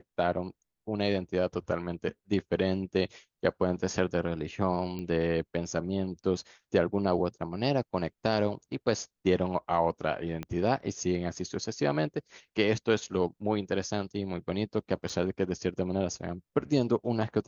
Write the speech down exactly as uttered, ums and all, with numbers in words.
adoptaron una identidad totalmente diferente, ya pueden ser de religión, de pensamientos, de alguna u otra manera, conectaron y pues dieron a otra identidad y siguen así sucesivamente, que esto es lo muy interesante y muy bonito, que a pesar de que de cierta manera se van perdiendo unas que otras